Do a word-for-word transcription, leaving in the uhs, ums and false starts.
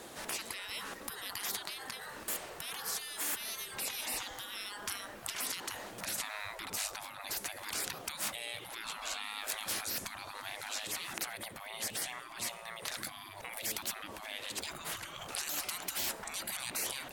Ciekawe, pomaga studentom. Bardzo fajnym jest odbywający uniwersytet. Jestem bardzo zadowolony z tych warsztatów i uważam, że wniosła sporo do mojego życia. Człowiek nie powinien się przejmować innymi, tylko mówić to, co ma powiedzieć. Jako forum dla studentów niekoniecznie.